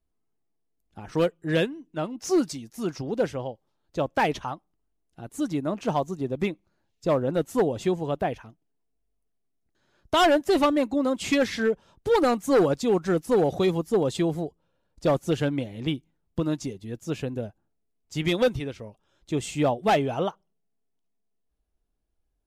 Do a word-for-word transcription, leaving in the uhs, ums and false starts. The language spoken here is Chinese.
啊，说人能自给自足的时候叫代偿，啊，自己能治好自己的病叫人的自我修复和代偿。当然这方面功能缺失，不能自我救治、自我恢复、自我修复，叫自身免疫力不能解决自身的疾病问题的时候，就需要外援了。